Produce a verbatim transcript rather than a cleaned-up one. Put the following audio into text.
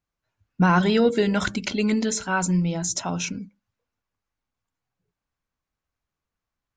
Mario will noch die Klingen des Rasenmähers tauschen.